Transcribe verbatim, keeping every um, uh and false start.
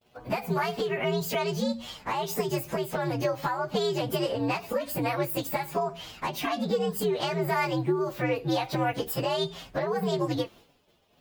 That's my favorite earning strategy. I actually just placed one on the Don't Follow page. I did it in Netflix, and that was successful. I tried to get into Amazon and Google for the aftermarket today, but I wasn't able to get